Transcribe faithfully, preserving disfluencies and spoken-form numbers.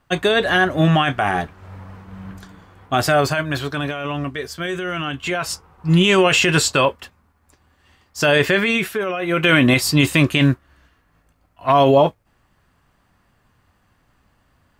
my good and all my bad. Like I said, I was hoping this was going to go along a bit smoother, and I just knew I should have stopped. So if ever you feel like you're doing this and you're thinking, oh well,